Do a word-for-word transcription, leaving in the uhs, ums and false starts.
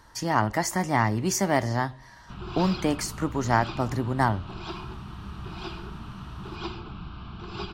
valencià al castellà i viceversa un text proposat pel tribunal.